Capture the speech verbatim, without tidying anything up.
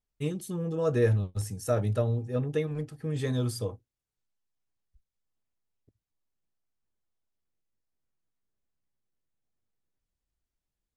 dentro do mundo moderno, assim, sabe? Então, eu não tenho muito que um gênero só.